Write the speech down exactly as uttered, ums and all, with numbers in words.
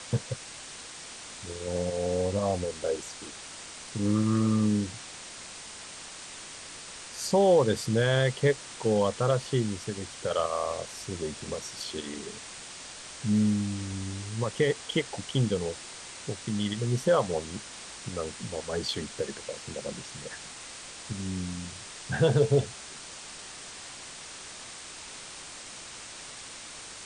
もう、ラーメン大好き。うーん。そうですね。結構新しい店できたらすぐ行きますし。うーん。まあ、け、結構近所のお気に入りの店はもう、なん、まあ、毎週行ったりとか、そんな感じですね。うーん。